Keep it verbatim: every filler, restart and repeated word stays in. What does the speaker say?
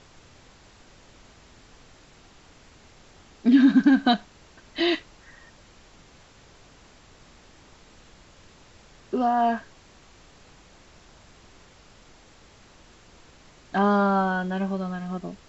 うわー。あー、なるほど、なるほど。